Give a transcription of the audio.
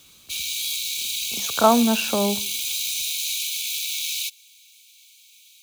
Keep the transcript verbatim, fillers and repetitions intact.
искал нашел